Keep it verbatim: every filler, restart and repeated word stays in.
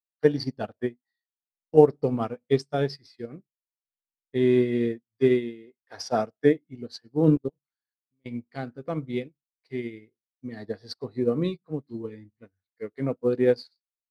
felicitarte por tomar esta decisión eh, de casarte. Y lo segundo, me encanta también que me hayas escogido a mí como tu wedding planner. Creo que no podrías